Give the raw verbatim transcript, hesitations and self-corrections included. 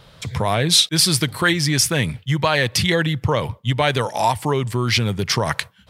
Surprise. This is the craziest thing. You buy a T R D Pro, you buy their off-road version of the truck.